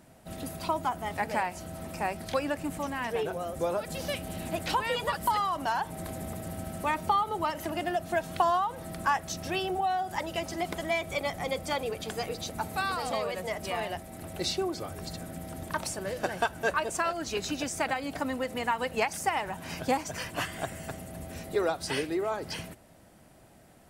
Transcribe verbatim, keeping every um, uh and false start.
Just hold that there for okay. a minute. Okay. What are you looking for now, then? Well, what do you think? It copies a farmer, where a farmer works, so we're going to look for a farm at Dreamworld, and you're going to lift the lid in a, in a dunny, which is a, which a farm, toilet, isn't it? A yeah. toilet. Is she always like this, Jen? Absolutely. I told you. She just said, are you coming with me? And I went, yes, Sarah, yes. You're absolutely right.